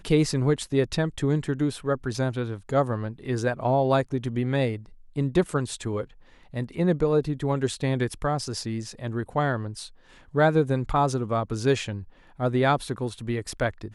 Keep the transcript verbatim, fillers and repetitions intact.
case in which the attempt to introduce representative government is at all likely to be made, indifference to it, and inability to understand its processes and requirements, rather than positive opposition, are the obstacles to be expected.